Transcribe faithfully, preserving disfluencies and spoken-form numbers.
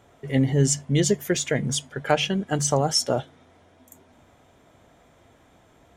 in his "Music for Strings, Percussion and Celesta".